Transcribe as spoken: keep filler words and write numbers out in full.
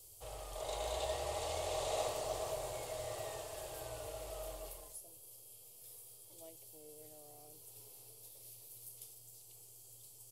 I'm like moving around.